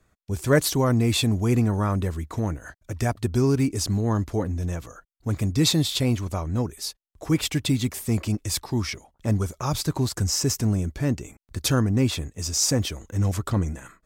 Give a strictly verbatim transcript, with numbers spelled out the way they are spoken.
With threats to our nation waiting around every corner, adaptability is more important than ever. When conditions change without notice, quick strategic thinking is crucial. And with obstacles consistently impending, determination is essential in overcoming them.